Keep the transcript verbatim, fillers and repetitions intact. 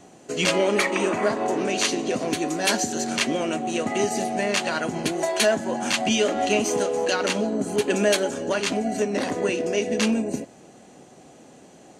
You wanna be a rapper, make sure you're on your masters. Wanna be a businessman, gotta move clever. Be a gangster, gotta move with the metal. While you're moving that way, maybe move